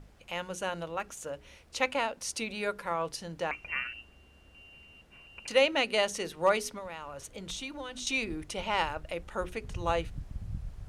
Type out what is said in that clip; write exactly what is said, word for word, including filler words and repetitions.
Amazon Alexa, check out studio carlton dot com. Today my guest is Royce Morales, and she wants you to have a perfect life.